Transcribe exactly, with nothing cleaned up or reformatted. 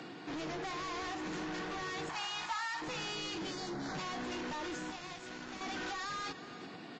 Everybody says that it got